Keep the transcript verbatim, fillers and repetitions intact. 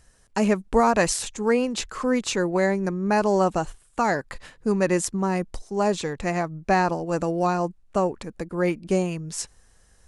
I have brought a strange creature wearing the metal of a Thark, whom it is my pleasure to have battle with a wild thoat at the great games.